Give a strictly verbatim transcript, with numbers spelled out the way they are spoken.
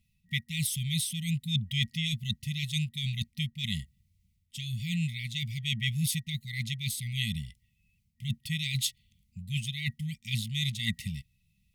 ପିତା ସୋମେଶ୍ୱରଙ୍କୁ ଦ୍ୱିତୀୟ ପୃଥ୍ୱୀରାଜଙ୍କ ମୃତ୍ୟୁ ପରେ ଚୌହାନ ରାଜା ଭାବେ ବିଭୂଷିତ କରାଯିବା ସମୟରେ ପୃଥ୍ୱୀରାଜ ଗୁଜରାଟରୁ ଆଜମେର ଯାଇଥିଲେ।